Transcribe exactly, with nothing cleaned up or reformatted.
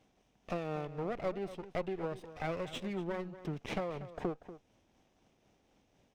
And what I did, I did was I actually went to try and cook